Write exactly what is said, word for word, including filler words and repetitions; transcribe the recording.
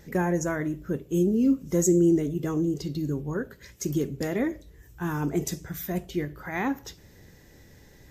God has already put in you doesn't mean that you don't need to do the work to get better um, and to perfect your craft.